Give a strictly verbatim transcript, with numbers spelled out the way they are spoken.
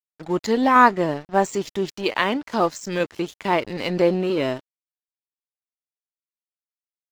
gute Lage, was sich durch die Einkaufsmöglichkeiten in der Nähe